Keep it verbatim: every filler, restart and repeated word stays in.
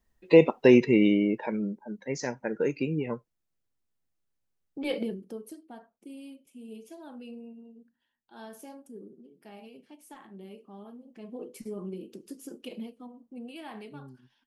Cái party thì Thành Thành thấy sao? Thành có ý kiến gì hông? Địa điểm tổ chức party thì chắc là mình, ờ, xem thử những cái khách sạn đấy có những cái hội trường để tổ chức sự kiện hay không. Mình nghĩ là nếu mà Ừm.